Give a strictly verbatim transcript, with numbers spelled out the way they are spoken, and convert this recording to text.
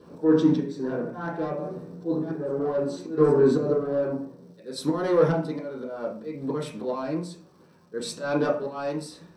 Unfortunately, Jason had a backup, pulled the pin on one, slid over his other one. And this morning we're hunting out of the big bush blinds. They're stand-up blinds.